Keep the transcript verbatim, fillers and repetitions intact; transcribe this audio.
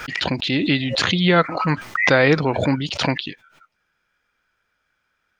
tronqué et du triacontaèdre rhombique tronqué.